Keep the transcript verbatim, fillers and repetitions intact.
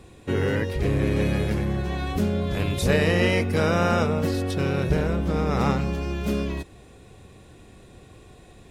her care and take us to heaven.